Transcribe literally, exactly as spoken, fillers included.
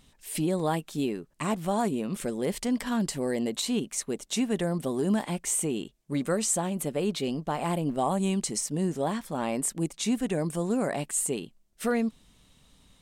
Feel like you. Add volume for lift and contour in the cheeks with Juvederm Voluma X C. Reverse signs of aging by adding volume to smooth laugh lines with Juvederm Volure X C. For im-